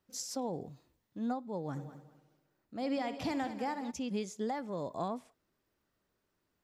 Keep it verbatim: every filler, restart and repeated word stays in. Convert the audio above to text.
soul, noble one. Maybe I cannot guarantee his level of